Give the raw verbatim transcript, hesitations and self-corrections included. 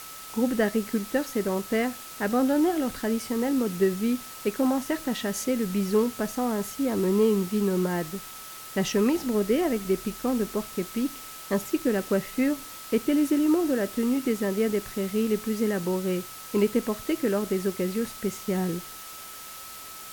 Groupes d'agriculteurs sédentaires abandonnèrent leur traditionnel mode de vie et commencèrent à chasser le bison, passant ainsi à mener une vie nomade. La chemise brodée avec des piquants de porc-épic ainsi que la coiffure étaient les éléments de la tenue des Indiens des prairies les plus élaborés et n'étaient portés que lors des occasions spéciales.